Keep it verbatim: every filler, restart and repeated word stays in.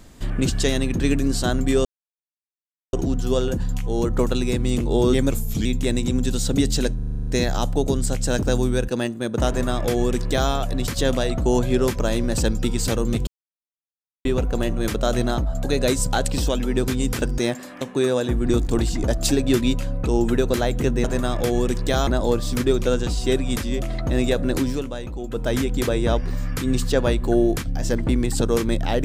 निश्चय यानी कि ट्रिगर्ड इंसान भी और उज्जवल और टोटल गेमिंग और गेमर फ्लीट, यानी कि मुझे तो सभी अच्छे लगते हैं। आपको कौन सा अच्छा लगता है वो भी कमेंट में बता देना। और क्या निश्चय भाई को हीरो प्राइम एसएमपी की सर्वर में कमेंट में बता देना। ओके गाइस, आज की इस वाली वीडियो को यहीं रखते हैं। आपको ये वाली वीडियो थोड़ी सी अच्छी लगी होगी तो वीडियो को लाइक कर दे देना और क्या ना और इस वीडियो को ज़्यादा से शेयर कीजिए, यानी कि अपने उज्जवल भाई को बताइए कि भाई आप निश्चय भाई को एसएमपी में सर्वर में ऐड